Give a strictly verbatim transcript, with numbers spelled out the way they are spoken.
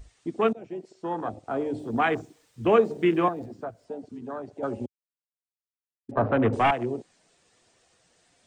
E quando a gente soma a isso mais dois bilhões e setecentos milhões, que é o dinheiro para Sanepar e outros,